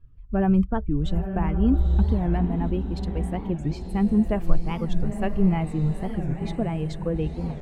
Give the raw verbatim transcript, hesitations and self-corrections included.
valamint Pap József Bálint, a Kéremben a Békés Csabai Szakképzési Centrum Trefort Ágoston Szakgimnázium, Szakközépiskolája és Kollégium.